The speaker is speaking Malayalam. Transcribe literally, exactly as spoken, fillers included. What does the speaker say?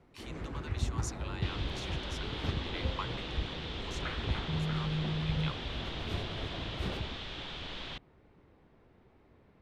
ഹിന്ദുമത വിശ്വാസികളായ വിശിഷ്ട സംഘടനയിലെ പണ്ഡിതരെ മുസ്ലിങ്ങളെ ഉസ്താദ് എന്ന് വിളിക്കാം.